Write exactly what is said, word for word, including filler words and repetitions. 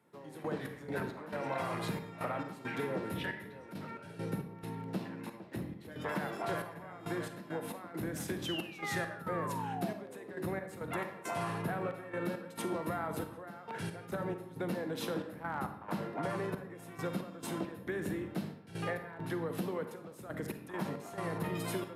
He's waiting to get his grandma's, but I'm just daily. Check that out. This will find this situation shall advance. You can take a glance or dance, elevated lyrics to arouse a crowd. Now tell me who's the man to show you how. Many legacies of brothers who get busy, and I do it fluid till the suckers get dizzy. Saying peace to the